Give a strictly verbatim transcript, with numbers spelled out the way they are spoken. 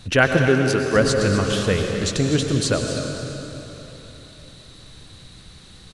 Jacobins of Brest and Marseille distinguished themselves.